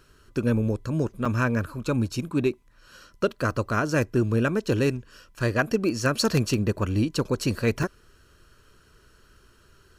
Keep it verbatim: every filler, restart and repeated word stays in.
Từ ngày mùng một tháng một năm hai nghìn không trăm mười chín quy định, tất cả tàu cá dài từ mười lăm mét trở lên phải gắn thiết bị giám sát hành trình để quản lý trong quá trình khai thác.